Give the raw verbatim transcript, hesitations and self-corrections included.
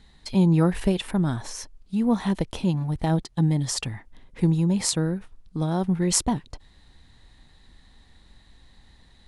In your fate from us, you will have a king without a minister, whom you may serve, love, and respect.